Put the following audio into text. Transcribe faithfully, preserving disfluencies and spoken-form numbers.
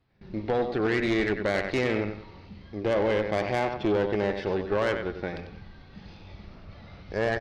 bolt the radiator back in. That way if I have to, I can actually drive the thing.